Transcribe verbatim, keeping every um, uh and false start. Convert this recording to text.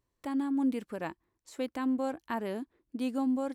ताना मन्दिरफोरा श्वेताम्बर आरो दिगम्बर